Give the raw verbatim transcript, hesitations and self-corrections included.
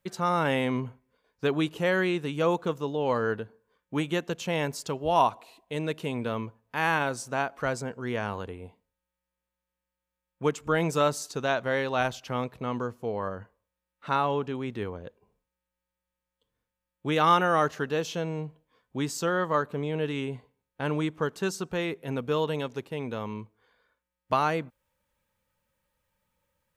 time that we carry the yoke of the Lord, we get the chance to walk in the kingdom as that present reality. Which brings us to that very last chunk, number four. How do we do it? We honor our tradition, we serve our community, and we participate in the building of the kingdom by